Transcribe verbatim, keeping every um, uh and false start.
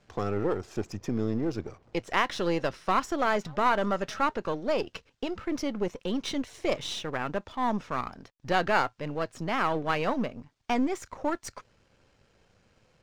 planet Earth fifty-two million years ago. It's actually the fossilized bottom of a tropical lake, imprinted with ancient fish around a palm frond, dug up in what's now Wyoming. And this quartz